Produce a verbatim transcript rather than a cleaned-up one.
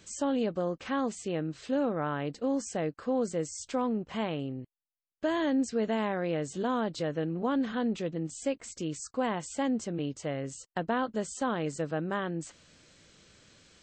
soluble calcium fluoride also causes strong pain. Burns with areas larger than one hundred sixty square centimeters, about the size of a man's